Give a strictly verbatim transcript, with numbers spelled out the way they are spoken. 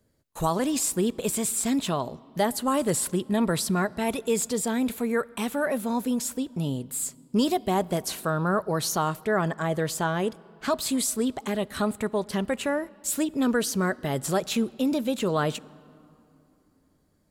Quality sleep is essential. That's why the Sleep Number Smart Bed is designed for your ever-evolving sleep needs. Need a bed that's firmer or softer on either side? Helps you sleep at a comfortable temperature? Sleep Number Smart Beds let you individualize